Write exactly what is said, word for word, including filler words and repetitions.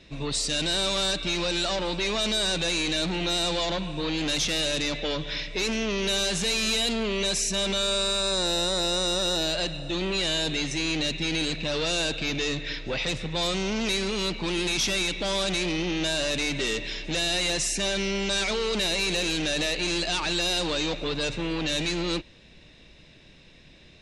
رب السماوات والأرض وما بينهما ورب المشارق إنا زينا السماء الدنيا بزينة الكواكب وحفظا من كل شيطان مارد لا يسمعون إلى الملأ الأعلى ويقذفون من